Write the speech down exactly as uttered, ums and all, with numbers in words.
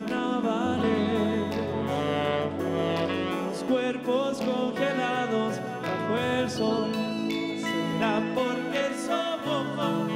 Los cuerpos congelados bajo el sol, será porque somos